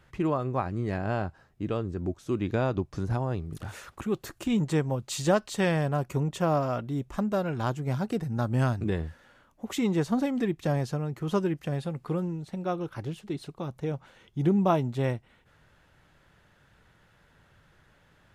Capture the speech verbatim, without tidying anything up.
필요한 거 아니냐 이런 이제 목소리가 높은 상황입니다. 그리고 특히 이제 뭐 지자체나 경찰이 판단을 나중에 하게 된다면 네. 혹시 이제 선생님들 입장에서는 교사들 입장에서는 그런 생각을 가질 수도 있을 것 같아요. 이른바 이제